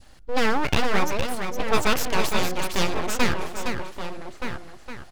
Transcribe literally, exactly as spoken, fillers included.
No, I wasn't, because I scarcely understand myself.